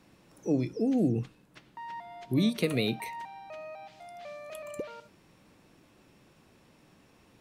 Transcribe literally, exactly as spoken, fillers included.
Oh, we, ooh, we can make